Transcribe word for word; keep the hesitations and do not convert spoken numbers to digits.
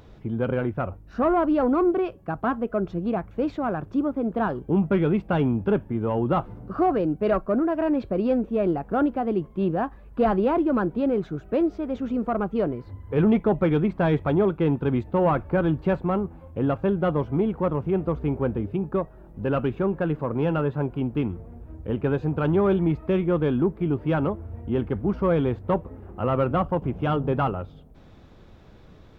Difícil de realizar. Solo había un hombre capaz de conseguir acceso al archivo central. Un periodista intrépido, audaz. Joven, pero con una gran experiencia en la crónica delictiva que a diario mantiene el suspense de sus informaciones. El único periodista español que entrevistó a Caryl Chessman en la celda dos mil cuatrocientos cincuenta y cinco de la prisión californiana de San Quintín. El que desentrañó el misterio de Lucky Luciano y el que puso el stop a la verdad oficial de Dallas.